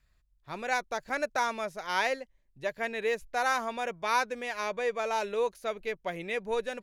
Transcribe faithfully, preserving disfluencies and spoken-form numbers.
हमरा तखन तामस आयल जखन रेस्तरां हमर बादमे आबयवला लोकसभकेँ पहिने भोजन